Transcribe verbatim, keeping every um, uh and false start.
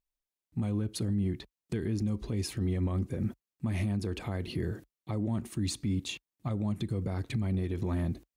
My lips are mute. There is no place for me among them. My hands are tied here. I want free speech. I want to go back to my native land.